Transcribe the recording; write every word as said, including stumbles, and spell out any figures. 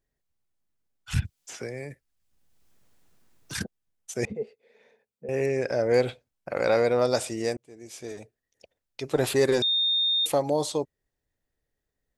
Sí, sí. Eh, a ver, a ver, a ver, va la siguiente. Dice, ¿qué prefieres? ¿Famoso